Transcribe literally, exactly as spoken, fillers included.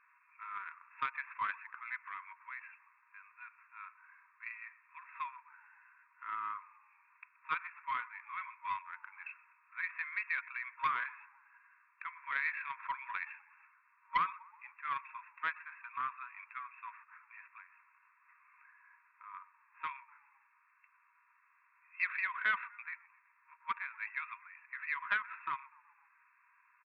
uh, satisfies equilibrium of waste, and that uh, we also uh, satisfy the Neumann boundary conditions. This immediately implies two variational formulations, one in terms of stresses, another in terms of displacement. Uh, so, if you have the, what is the use of this? If you have some